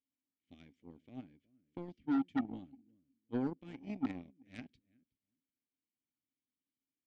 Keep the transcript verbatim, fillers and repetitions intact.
five four five, four three two one, or by email at